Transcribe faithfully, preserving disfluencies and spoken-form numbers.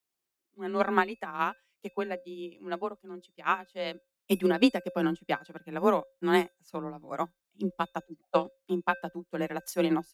una normalità che è quella di un lavoro che non ci piace e di una vita che poi non ci piace, perché il lavoro non è solo lavoro, impatta tutto, impatta tutto, le relazioni, il nostro